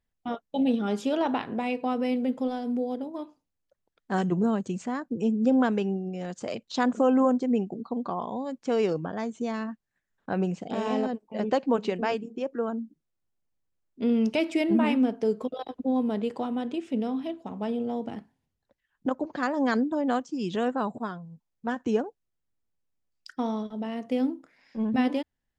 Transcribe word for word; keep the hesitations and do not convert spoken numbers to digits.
Ờ, cho mình hỏi xíu là bạn bay qua bên bên Kuala Lumpur đúng không? À, đúng rồi, chính xác. Nhưng nhưng mà mình ờ, sẽ transfer luôn chứ mình cũng không có chơi ở Malaysia. Và mình sẽ À là ờ, bay take một chuyến bay đi tiếp luôn. ừ, cái Ừ chuyến bay hứ. mà từ Kuala Lumpur mà đi qua Maldives thì nó hết khoảng bao nhiêu lâu bạn? Nó cũng khá là ngắn thôi, nó chỉ rơi vào khoảng ba tiếng. Ờ ba tiếng. Ừ Ba hứ. tiếng